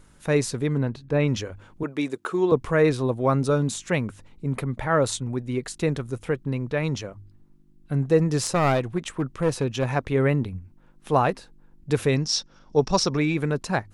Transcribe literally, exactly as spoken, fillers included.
face of imminent danger would be the cool appraisal of one's own strength in comparison with the extent of the threatening danger, and then decide which would presage a happier ending: flight, defense, or possibly even attack.